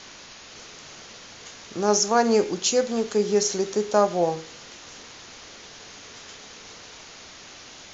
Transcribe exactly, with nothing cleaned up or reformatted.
название учебника если ты того